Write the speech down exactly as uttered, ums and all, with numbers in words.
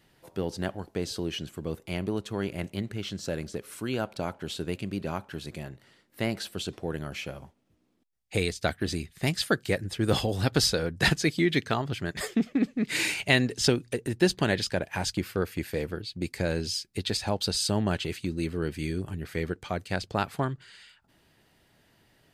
builds network-based solutions for both ambulatory and inpatient settings that free up doctors so they can be doctors again. Thanks for supporting our show. Hey, it's Doctor Z. Thanks for getting through the whole episode. That's a huge accomplishment. And so at this point, I just got to ask you for a few favors because it just helps us so much if you leave a review on your favorite podcast platform.